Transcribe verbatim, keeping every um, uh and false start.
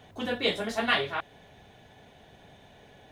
คุณจะเปลี่ยนฉันไปชั้นไหนคะ